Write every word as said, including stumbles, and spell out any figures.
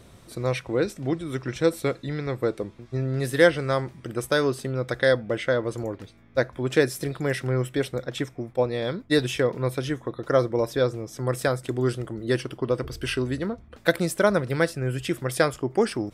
Наш квест будет заключаться именно в этом. Не зря же нам предоставилась именно такая большая возможность. Так, получается, стрингмэш мы успешно ачивку выполняем. Следующая у нас ачивка как раз была связана с марсианским булыжником. Я что-то куда-то поспешил, видимо. Как ни странно, внимательно изучив марсианскую почву,